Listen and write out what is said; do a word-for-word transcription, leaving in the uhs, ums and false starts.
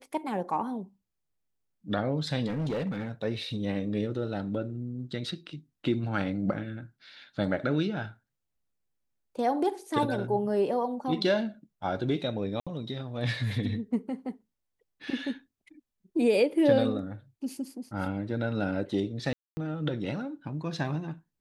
Cái cách nào để có không? Đâu, sang nhẫn dễ mà, tại vì nhà người yêu tôi làm bên trang sức ki- kim hoàng ba vàng bạc đá quý à, Thế ông biết cho sai nhẫn của nên người yêu ông biết không? chứ. Ờ tôi biết cả mười ngón luôn chứ không phải. Dễ cho nên thương. là à, cho nên là chuyện sang nó đơn giản lắm, không có sao hết á.